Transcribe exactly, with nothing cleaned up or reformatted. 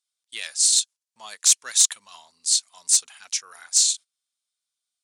"Yes, my express commands," answered Hatteras.